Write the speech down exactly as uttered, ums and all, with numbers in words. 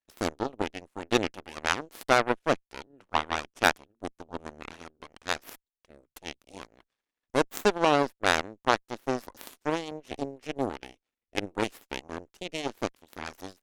Sybil, waiting for dinner to be announced, I reflected, while I chatted with the woman I had been asked to take in, that civilized man practices strange ingenuity in wasting on tedious exercises